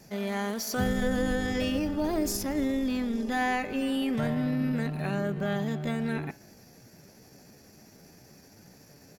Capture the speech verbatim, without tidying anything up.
يا صل وسلم دائما أبدا